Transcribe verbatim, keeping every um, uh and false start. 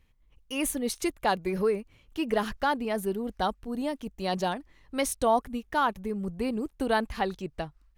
ਇਹ ਸੁਨਿਸ਼ਚਿਤ ਕਰਦੇ ਹੋਏ ਕੀ ਗ੍ਰਾਹਕਾਂ ਦੀਆਂ ਜ਼ਰੂਰਤਾਂ ਪੂਰੀਆਂ ਕੀਤੀਆਂ ਜਾਣ, ਮੈਂ ਸਟਾਕ ਦੀ ਘਾਟ ਦੇ ਮੁੱਦੇ ਨੂੰ ਤੁਰੰਤ ਹੱਲ ਕੀਤਾ।